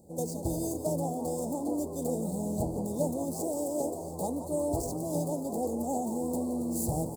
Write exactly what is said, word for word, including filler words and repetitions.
तस्वीर बनाने हम निकले हैं अपने लहू से, हमको उसमें रंग भरना है।